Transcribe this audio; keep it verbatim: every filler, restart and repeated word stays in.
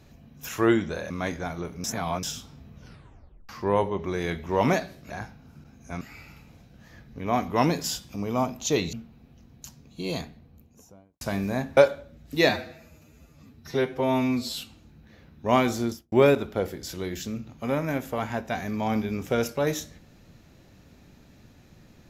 through there, make that look nice. Probably a grommet, yeah. Um, we like grommets and we like cheese. Yeah, so, same there. But yeah, clip-ons, risers were the perfect solution. I don't know if I had that in mind in the first place.